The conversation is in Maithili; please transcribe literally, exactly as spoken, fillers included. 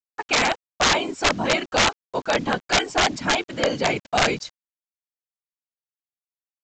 के पानि सँ भरि क ओकर ढक्कन सँ झाँपि देल जाइत अछि।